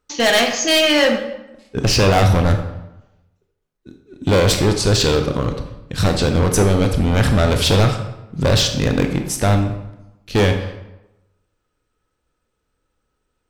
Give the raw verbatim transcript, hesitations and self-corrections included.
פרקס... שאלה אחרונה. לא, יש לי עוד שתי שאלות אחרונות. אחד שאני רוצה באמת ממך מהלב שלך, והשנייה נגיד סתם כ...